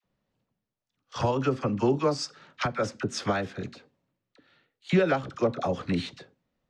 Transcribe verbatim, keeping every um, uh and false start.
Jorge von Burgos hat das bezweifelt. Hier lacht Gott auch nicht.